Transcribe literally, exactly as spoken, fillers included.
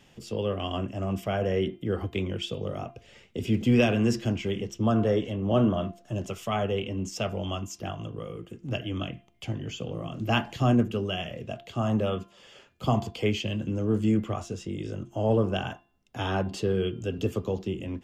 solar on, and on Friday, you're hooking your solar up. If you do that in this country, it's Monday in one month, and it's a Friday in several months down the road that you might turn your solar on. That kind of delay, that kind of complication in the review processes and all of that add to the difficulty in